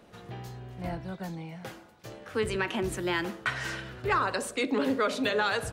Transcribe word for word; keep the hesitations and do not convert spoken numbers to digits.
Mehr Bürgernähe. Cool, Sie mal kennenzulernen. Ja, das geht manchmal schneller als